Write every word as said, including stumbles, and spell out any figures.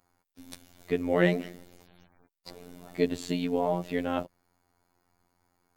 Good morning. Good to see you all. If you're not